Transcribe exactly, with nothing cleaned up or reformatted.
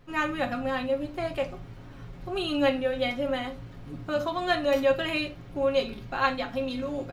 งานอยากทำงานเงี้ยพี่เต้แกก็เขามีเงินเยอะแยะใช่ไหมเออเขาก็เงินเงินเยอะก็เลยกูเนี่ยอยู่บ้านอยากให้มีลูก